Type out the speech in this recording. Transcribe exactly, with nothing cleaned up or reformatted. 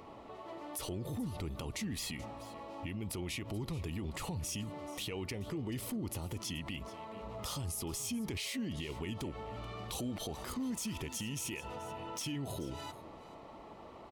从混沌到秩序，人们总是不断地用创新挑战更为复杂的疾病，探索新的视野维度，突破科技的极限。金湖